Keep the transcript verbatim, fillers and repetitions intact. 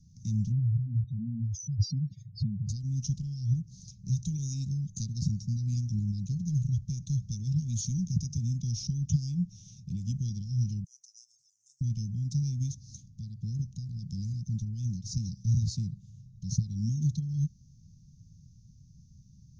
en rojo, más fácil, sin pasar mucho trabajo. Esto lo digo, quiero que se entienda bien, con el mayor de los respetos, pero es la visión que está teniendo Showtime, el equipo de trabajo de Gervonta Davis, para poder optar a la pelea contra Ryan García, es decir, pasar el menos trabajo